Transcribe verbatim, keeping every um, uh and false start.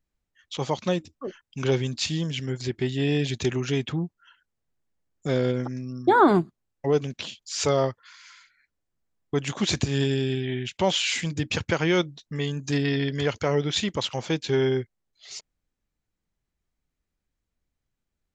sur Fortnite. Donc j'avais une team, je me faisais payer, j'étais logé et tout. Euh, Bien. ouais, donc ça. Ouais, du coup, c'était, je pense, une des pires périodes, mais une des meilleures périodes aussi, parce qu'en fait, euh,